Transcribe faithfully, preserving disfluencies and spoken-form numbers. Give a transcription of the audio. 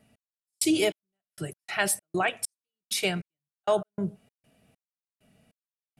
See if Netflix has the Lightspeed Champion album.